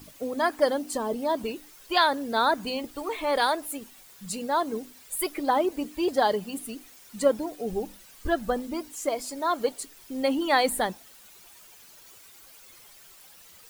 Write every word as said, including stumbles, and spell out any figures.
ਉਹਨਾਂ ਕਰਮਚਾਰੀਆਂ ਦੇ ਧਿਆਨ ਨਾ ਦੇਣ ਤੋਂ ਹੈਰਾਨ ਸੀ ਜਿਨ੍ਹਾਂ ਨੂੰ ਸਿਖਲਾਈ ਦਿੱਤੀ ਜਾ ਰਹੀ ਸੀ ਜਦੋਂ ਉਹ ਪ੍ਰਬੰਧਿਤ ਸੈਸ਼ਨਾਂ ਵਿੱਚ ਨਹੀਂ ਆਏ ਸਨ।